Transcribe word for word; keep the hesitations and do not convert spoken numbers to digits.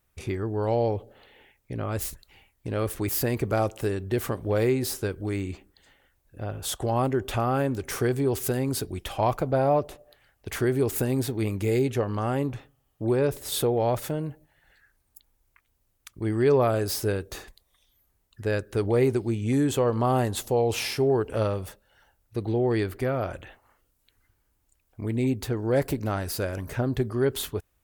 here. We're all, you know, I, th- you know, if we think about the different ways that we uh, squander time, the trivial things that we talk about, the trivial things that we engage our mind with so often, we realize that that the way that we use our minds falls short of the glory of God. We need to recognize that and come to grips with